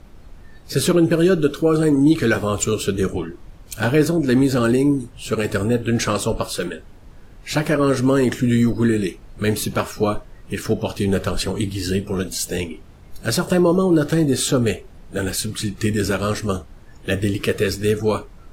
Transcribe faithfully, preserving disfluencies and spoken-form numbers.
C'est sur une période de trois ans et demi que l'aventure se déroule, à raison de la mise en ligne sur Internet d'une chanson par semaine. Chaque arrangement inclut du ukulélé, même si parfois il faut porter une attention aiguisée pour le distinguer. À certains moments, on atteint des sommets dans la subtilité des arrangements, la délicatesse des voix,